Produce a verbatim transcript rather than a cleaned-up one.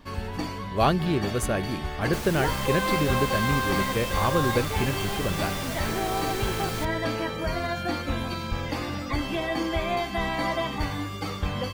வாங்கிய விவசாயி அடுத்த நாள் கிணற்றிலிருந்து தண்ணீர் எடுக்க ஆவலுடன் கிணற்றுக்கு வந்தான்.